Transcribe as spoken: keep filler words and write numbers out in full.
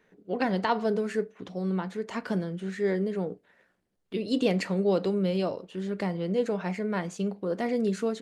我感觉大部分都是普通的嘛，就是他可能就是那种就一点成果都没有，就是感觉那种还是蛮辛苦的。但是你说就